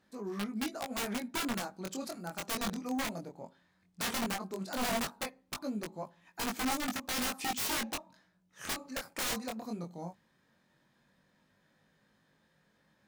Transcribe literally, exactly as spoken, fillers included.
so mi ong hai rim pan nak la cho chak nak ka ta du lo wang ado ko dalam nak tom an nak pek pakang do ko an fanangan fa pa na future bak khot lak ka di lak bakang do ko